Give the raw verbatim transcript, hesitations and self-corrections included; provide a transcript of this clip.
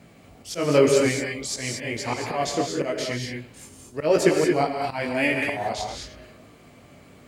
some of those things, same things, high cost of production, relatively high land cost,